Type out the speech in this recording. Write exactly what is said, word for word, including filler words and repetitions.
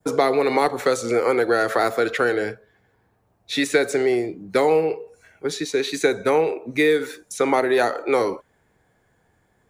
was by one of my professors in undergrad for athletic training. She said to me, don't, what she said? She said, don't give somebody the, no,